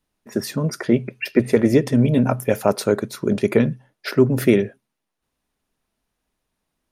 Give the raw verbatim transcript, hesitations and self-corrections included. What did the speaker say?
Sezessionskrieg spezialisierte Minenabwehrfahrzeuge zu entwickeln, schlugen fehl.